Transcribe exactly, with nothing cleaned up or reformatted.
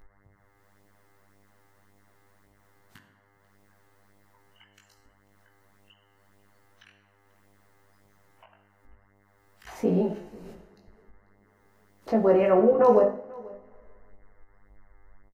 Sì. Cioè guerriero uno, guerriero